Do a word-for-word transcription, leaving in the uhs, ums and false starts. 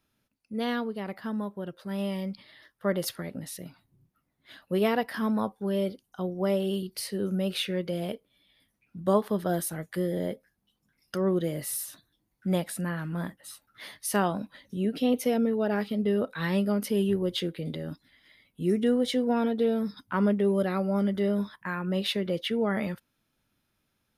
Now we gotta come up with a plan for this pregnancy. We gotta come up with a way to make sure that both of us are good through this next nine months. So you can't tell me what I can do. I ain't gonna tell you what you can do. You do what you want to do. I'm gonna do what I want to do. I'll make sure that you are in